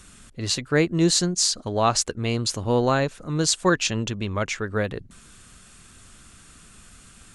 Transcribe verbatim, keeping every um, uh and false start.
It is a great nuisance, a loss that maims the whole life, a misfortune to be much regretted.